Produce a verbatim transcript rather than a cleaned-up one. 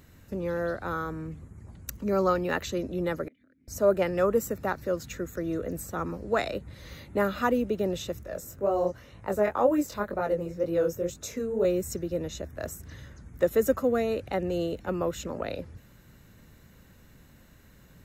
when you're, um, you're alone, you actually, you never get hurt. So again, notice if that feels true for you in some way. Now, how do you begin to shift this? Well, as I always talk about in these videos, there's two ways to begin to shift this: the physical way and the emotional way.